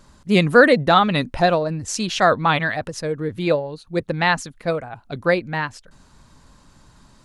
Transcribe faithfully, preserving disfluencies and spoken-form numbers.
The inverted dominant pedal in the C-sharp minor episode reveals, with the massive coda, a great master.